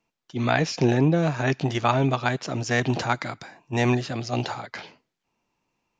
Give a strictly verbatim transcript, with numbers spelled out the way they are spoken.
Die meisten Länder halten die Wahlen bereits am selben Tag ab, nämlich am Sonntag.